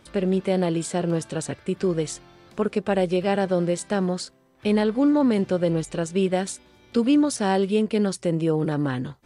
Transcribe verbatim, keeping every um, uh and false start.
permite analizar nuestras actitudes, porque para llegar a donde estamos, en algún momento de nuestras vidas, tuvimos a alguien que nos tendió una mano.